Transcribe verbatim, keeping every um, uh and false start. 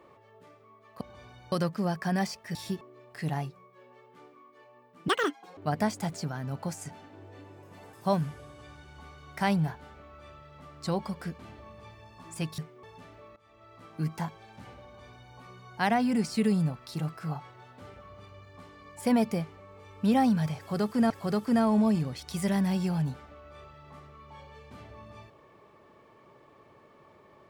孤独は悲しく非暗い。だから私たちは残す本、絵画、彫刻、石器、歌、あらゆる種類の記録を、せめて未来まで孤独な孤独な思いを引きずらないように。